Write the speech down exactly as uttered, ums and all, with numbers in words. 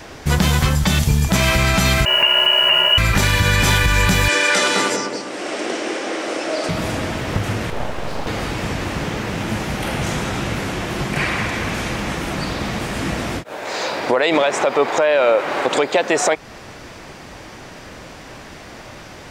Voilà, il me reste à peu près euh, entre quatre et cinq